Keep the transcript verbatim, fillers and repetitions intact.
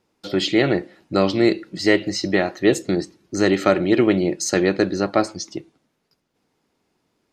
Государства-члены должны взять на себя ответственность за реформирование Совета Безопасности.